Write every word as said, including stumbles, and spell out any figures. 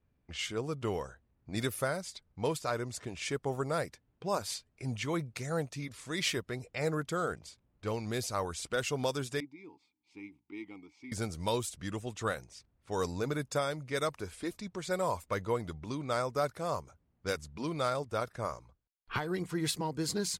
Shill Adore. Need it fast? Most items can ship overnight. Plus, enjoy guaranteed free shipping and returns. Don't miss our special Mother's Day deals. Save big on the season's most beautiful trends. For a limited time, get up to fifty percent off by going to Blue Nile dot com. That's Blue Nile dot com. Hiring for your small business?